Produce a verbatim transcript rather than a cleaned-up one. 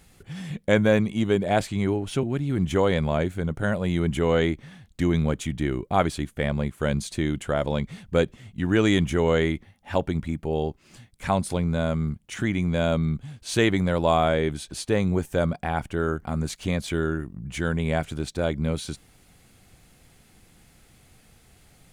And then even asking you, so what do you enjoy in life? And apparently you enjoy doing what you do. Obviously family, friends too, traveling, but you really enjoy helping people, counseling them, treating them, saving their lives, staying with them after on this cancer journey after this diagnosis.